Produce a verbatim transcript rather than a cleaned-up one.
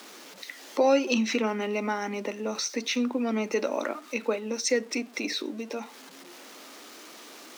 Poi infilò nelle mani dell'oste cinque monete d'oro, e quello si azzittì subito.